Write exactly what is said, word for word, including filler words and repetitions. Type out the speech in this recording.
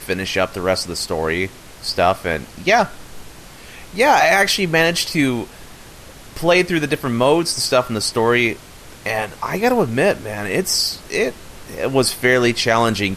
finish up the rest of the story stuff, and yeah. Yeah, I actually managed to play through the different modes and stuff in the story, and I gotta admit, man, it's it, it was fairly challenging